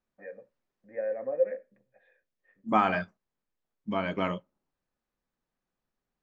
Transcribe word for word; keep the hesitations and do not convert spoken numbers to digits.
¿no? Día de la madre, pues, Vale, vale, claro.